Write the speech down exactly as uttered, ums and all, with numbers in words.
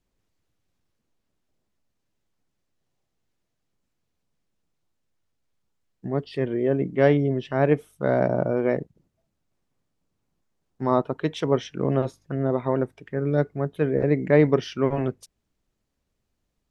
ماتش الريال الجاي مش عارف، آه، غ- ما اعتقدش برشلونة. استنى بحاول افتكر لك. ماتش الريال الجاي برشلونة.